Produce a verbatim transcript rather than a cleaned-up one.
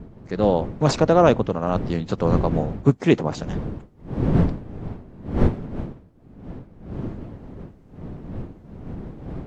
けど、まあ仕方がないことだなっていうふうにちょっとなんかもう、吹っ切れてましたね。